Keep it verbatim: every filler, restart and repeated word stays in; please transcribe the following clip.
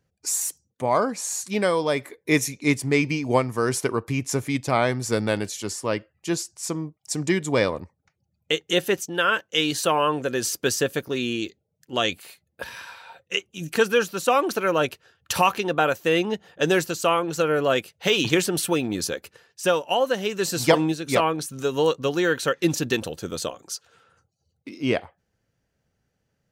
sparse, you know, like it's it's maybe one verse that repeats a few times, and then it's just like just some some dudes wailing. If it's not a song that is specifically like, because there's the songs that are like talking about a thing, and there's the songs that are like, hey, here's some swing music. So all the hey, this is swing yep, music yep. songs, the, the the lyrics are incidental to the songs. Yeah.